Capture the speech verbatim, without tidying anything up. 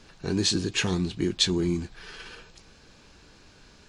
and this is the trans between